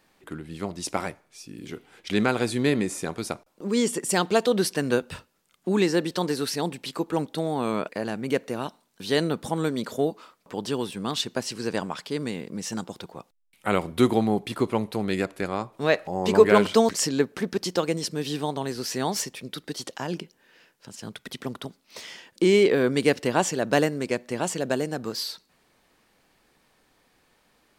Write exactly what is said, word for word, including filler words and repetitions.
que le vivant disparaît. Si je, je l'ai mal résumé, mais c'est un peu ça. Oui, c'est, c'est un plateau de stand-up où les habitants des océans, du picoplancton euh, à la mégaptéra, viennent prendre le micro pour dire aux humains, je ne sais pas si vous avez remarqué, mais, mais c'est n'importe quoi. Alors, deux gros mots, picoplancton, mégaptéra. Ouais, picoplancton, langage... c'est le plus petit organisme vivant dans les océans, c'est une toute petite algue, enfin c'est un tout petit plancton. Et euh, mégaptéra, c'est la baleine mégaptéra, c'est la baleine à bosse.